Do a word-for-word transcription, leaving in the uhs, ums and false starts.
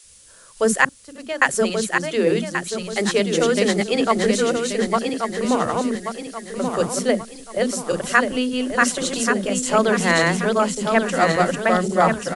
was asked to forget that something she was doing, and she had chosen an incomprehensible tomorrow, but foot slipped, stood happily, Pastor Stephen Guest held her hand, and kept her up,